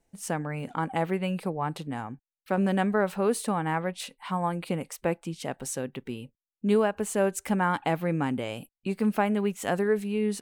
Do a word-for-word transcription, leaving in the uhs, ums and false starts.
summary on everything you'll want to know, from the number of hosts to on average how long you can expect each episode to be. New episodes come out every Monday. You can find the week's other reviews